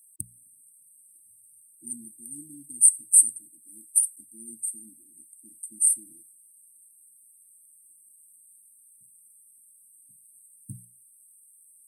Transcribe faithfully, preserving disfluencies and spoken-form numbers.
In the binding district setting against the boy trembling at twenty four.